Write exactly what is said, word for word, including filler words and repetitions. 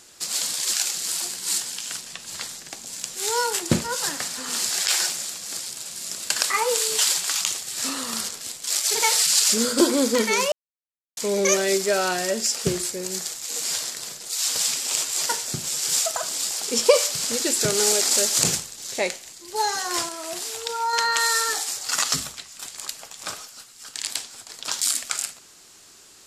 Oh my gosh, Kason. You just don't know what to... Okay. Whoa, what?